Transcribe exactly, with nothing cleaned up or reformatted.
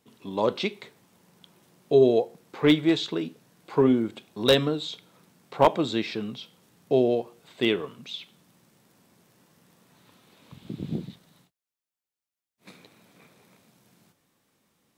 logic or previously proved lemmas, propositions, or theorems.